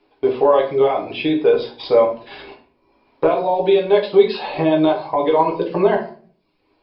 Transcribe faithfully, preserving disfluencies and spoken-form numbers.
before I can go out and shoot this. So that'll all be in next week's, and uh, I'll get on with it from there.